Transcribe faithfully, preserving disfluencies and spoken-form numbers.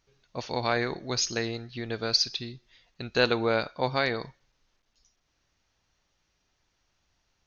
of Ohio Wesleyan University in Delaware, Ohio.